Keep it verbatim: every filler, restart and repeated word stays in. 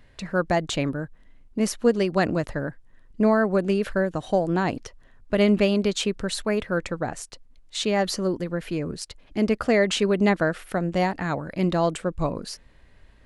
to her bedchamber. Miss Woodley went with her. Nora would leave her the whole night, but in vain did she persuade her to rest. She absolutely refused, and declared she would never from that hour indulge repose.